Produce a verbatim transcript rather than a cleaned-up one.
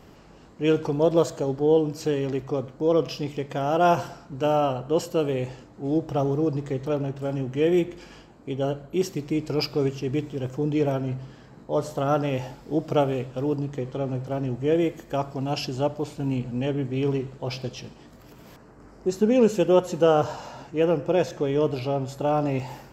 prilikom odlaska u bolnice ili kod porodičnih ljekara da dostave u upravu rudnika i termoelektrane Ugljevik i da isti ti troškovi će biti refundirani od strane uprave rudnika i termoelektrane Ugljevik kako naši zaposleni ne bi bili oštećeni. Vi ste bili svjedoci da jedan pres koji je održan od strane